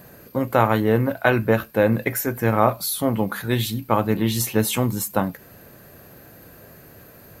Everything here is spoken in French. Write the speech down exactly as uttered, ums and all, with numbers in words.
ontarienne, albertaine, et cetera sont donc régies par des législations distinctes.